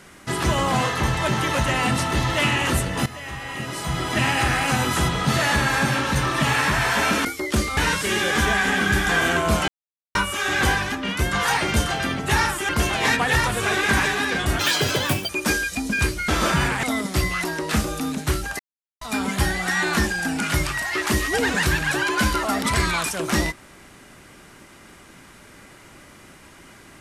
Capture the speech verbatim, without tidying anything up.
myself.